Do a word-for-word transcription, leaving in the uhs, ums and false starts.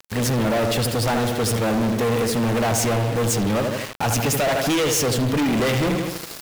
que el Señor ha hecho estos años, pues realmente es una gracia del Señor. Así que estar aquí es, es un privilegio.